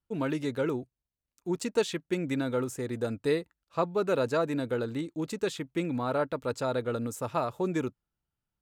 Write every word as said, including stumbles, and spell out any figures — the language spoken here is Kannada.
ಮಳಿಗೆಗಳು ಉಚಿತ ಶಿಪ್ಪಿಂಗ್ ದಿನಗಳು ಸೇರಿದಂತೆ ಹಬ್ಬದ ರಜಾದಿನಗಳಲ್ಲಿ ಉಚಿತ ಶಿಪ್ಪಿಂಗ್ ಮಾರಾಟ ಪ್ರಚಾರಗಳನ್ನು ಸಹ ಹೊಂದಿರುತ್ತವೆ.